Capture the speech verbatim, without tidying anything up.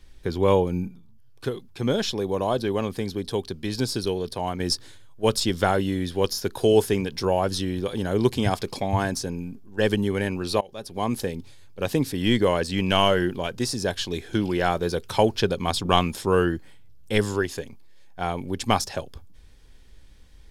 as well. And co- commercially, what I do, one of the things we talk to businesses all the time is, what's your values? What's the core thing that drives you? You know, looking after clients and revenue and end result, that's one thing. But I think for you guys, you know, like this is actually who we are. There's a culture that must run through everything, um, which must help.